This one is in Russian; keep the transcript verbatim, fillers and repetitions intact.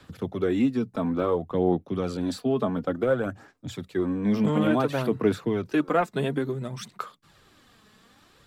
кто куда едет, там, да, у кого куда занесло, там, и так далее. Но все-таки нужно ну, понимать, да. что происходит. Ты прав, но я бегаю в наушниках.